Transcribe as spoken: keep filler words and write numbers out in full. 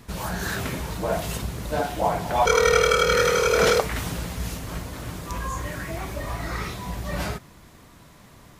Well, that's why.